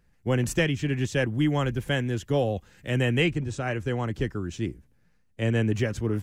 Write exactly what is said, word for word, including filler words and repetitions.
when instead he should have just said, we want to defend this goal, and then they can decide if they want to kick or receive. And then the Jets would have